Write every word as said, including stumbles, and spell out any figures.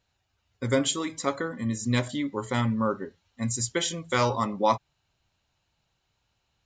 Eventually Tucker and his nephew were found murdered, and suspicion fell on Watson.